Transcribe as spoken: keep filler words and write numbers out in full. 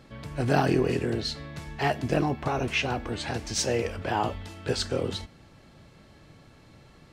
evaluators at Dental Product Shoppers had to say about Bisco's